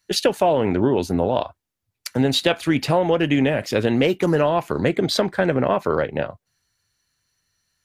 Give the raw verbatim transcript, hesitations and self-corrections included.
they're still following the rules and the law. And then step three, tell them what to do next, as in make them an offer. Make them some kind of an offer right now.